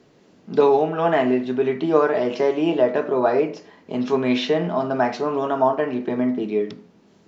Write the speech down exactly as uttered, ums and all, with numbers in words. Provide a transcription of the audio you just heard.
The Home Loan Eligibility or H L E letter provides information on the maximum loan amount and repayment period.